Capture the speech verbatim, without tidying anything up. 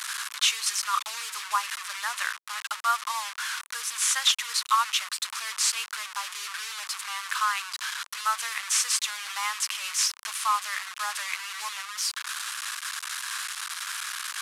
chooses not only the wife of another, but, above all, those incestuous objects declared sacred by the agreement of mankind, the mother and sister in the man's case, the father and brother in the woman's.